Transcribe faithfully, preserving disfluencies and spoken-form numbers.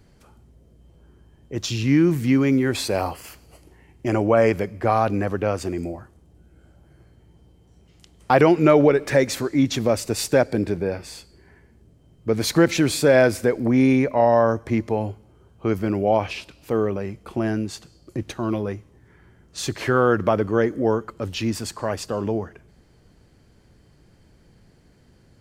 It's you viewing yourself in a way that God never does anymore. I don't know what it takes for each of us to step into this, but the Scripture says that we are people who have been washed thoroughly, cleansed eternally, secured by the great work of Jesus Christ our Lord.